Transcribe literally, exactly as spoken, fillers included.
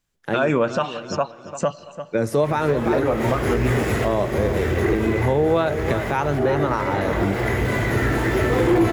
ايوه. ايوه صح صح صح صح. بس هو فعلا بيقول ايوه اللحظه دي. اه ان هو كان فعلا دايما ع-